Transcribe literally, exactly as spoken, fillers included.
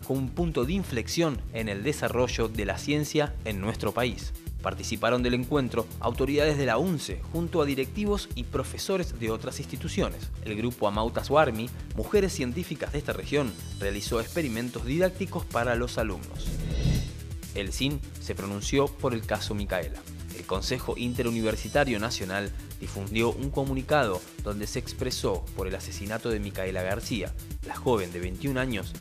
fue un punto de inflexión en el desarrollo de la ciencia en nuestro país. Participaron del encuentro autoridades de la UNCE junto a directivos y profesores de otras instituciones. El grupo Amautas Warmi, mujeres científicas de esta región, realizó experimentos didácticos para los alumnos. El S I N se pronunció por el caso Micaela. El Consejo Interuniversitario Nacional difundió un comunicado donde se expresó por el asesinato de Micaela García, la joven de veintiún años